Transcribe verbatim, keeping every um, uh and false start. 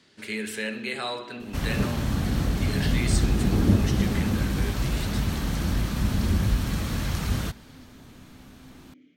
Verkehr ferngehalten und dennoch die Erschließung von Grundstücken ermöglicht.